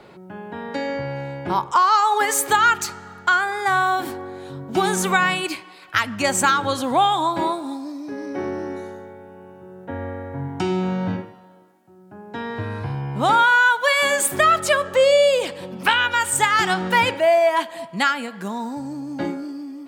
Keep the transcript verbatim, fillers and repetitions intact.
I always thought our love was right. I guess I was wrong. Always thought you'd be by my side, oh baby, now you're gone.